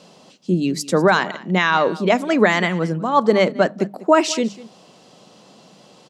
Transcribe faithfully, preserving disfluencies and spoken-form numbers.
he used to run. Now, he definitely ran and was involved in it, but the question